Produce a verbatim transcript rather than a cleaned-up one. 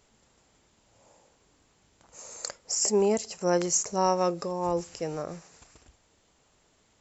смерть владислава галкина